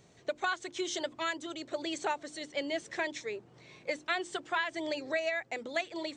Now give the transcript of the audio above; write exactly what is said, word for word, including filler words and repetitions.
The prosecution of on-duty police officers in this country is unsurprisingly rare and blatantly